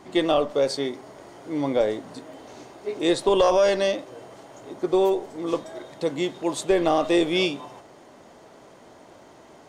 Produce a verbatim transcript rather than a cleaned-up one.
के नाल पैसे मंगाए। इस तो इलावा इन्हें एक दो मतलब ठगी पुलिस के नां ते भी